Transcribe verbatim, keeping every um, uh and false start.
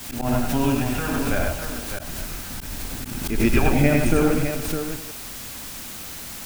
You want to close your service out. If you don't have service,